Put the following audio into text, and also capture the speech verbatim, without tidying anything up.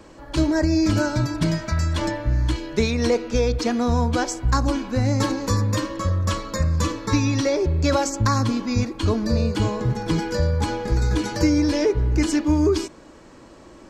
Tu marido, dile que ya no vas a volver. Dile que vas a vivir conmigo. Dile que se busca.